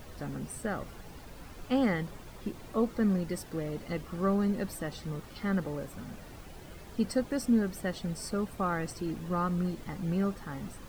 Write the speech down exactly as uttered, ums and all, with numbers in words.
on himself, and he openly displayed a growing obsession with cannibalism. He took this new obsession so far as to eat raw meat at mealtimes,